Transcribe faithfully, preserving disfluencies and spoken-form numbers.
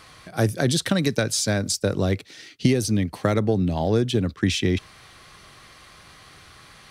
I, I just kind of get that sense that like he has an incredible knowledge and appreciation